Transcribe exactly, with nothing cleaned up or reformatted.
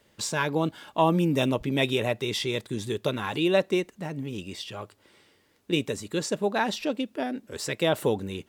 Magyarországon a mindennapi megélhetésért küzdő tanár életét, de hát mégiscsak létezik összefogás, csak éppen össze kell fogni.